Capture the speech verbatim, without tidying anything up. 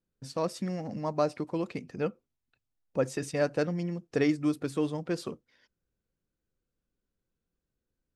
É só assim uma, uma base que eu coloquei, entendeu? Pode ser assim, até no mínimo três, duas pessoas ou uma pessoa.